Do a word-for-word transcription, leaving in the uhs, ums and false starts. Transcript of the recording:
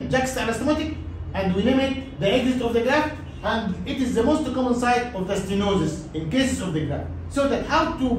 Jack's anastomotic, and we name it the exit of the graft, and it is the most common site of the stenosis in cases of the graft. So that how to